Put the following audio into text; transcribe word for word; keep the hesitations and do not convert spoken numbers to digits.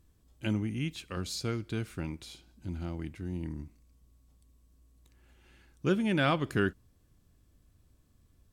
And we each are so different in how we dream. Living in Albuquerque,